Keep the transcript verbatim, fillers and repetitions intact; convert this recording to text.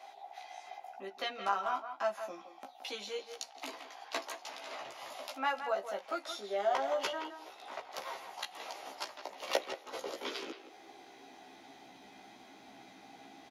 Le thème marin à fond. Piéger ma boîte à coquillages.